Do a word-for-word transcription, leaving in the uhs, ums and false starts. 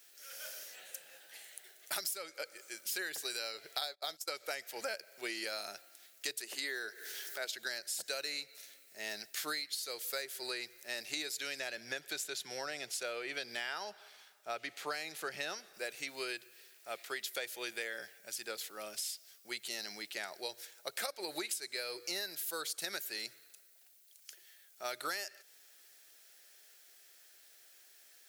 I'm so, uh, seriously though, I, I'm so thankful that we uh, get to hear Pastor Grant study and preach so faithfully. And he is doing that in Memphis this morning. And so even now, uh, be praying for him that he would uh, preach faithfully there as he does for us week in and week out. Well, a couple of weeks ago in First Timothy, uh, Grant